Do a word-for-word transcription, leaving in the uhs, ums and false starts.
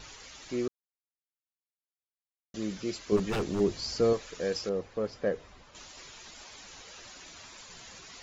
He will this project would serve as a first step